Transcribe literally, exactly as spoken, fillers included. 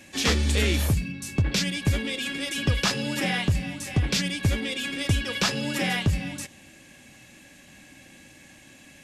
Chip Eve. Pretty committee, pity the fool that. Pretty committee, pity the fool that.